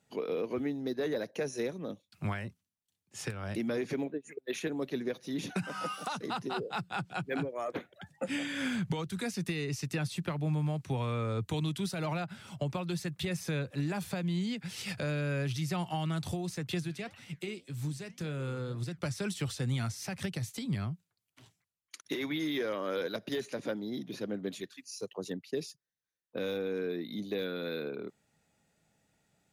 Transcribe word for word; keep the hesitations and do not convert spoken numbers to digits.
remis une médaille à la caserne. Ouais. C'est vrai. Il m'avait fait monter sur une échelle, moi, quel vertige. Ça a été mémorable. Bon, en tout cas, c'était c'était un super bon moment pour euh, pour nous tous. Alors là, on parle de cette pièce euh, La Famille. Euh, je disais en, en intro cette pièce de théâtre. Et vous êtes euh, vous êtes pas seul sur scène. Il y a un sacré casting, hein. Et oui, euh, la pièce La Famille de Samuel Benchetrit, c'est sa troisième pièce. Euh, il euh,